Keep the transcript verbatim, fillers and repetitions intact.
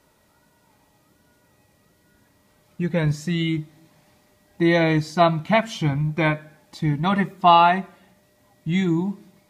You can see there is some caption that to notify you